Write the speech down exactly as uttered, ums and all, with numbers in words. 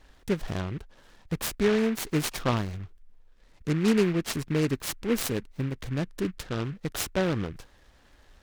hand, experience is trying, a meaning which is made explicit in the connected term experiment.